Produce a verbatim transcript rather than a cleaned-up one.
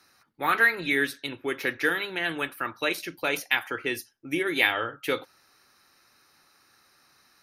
Wandering years in which a journeyman went from place to place after his Lehrjahre to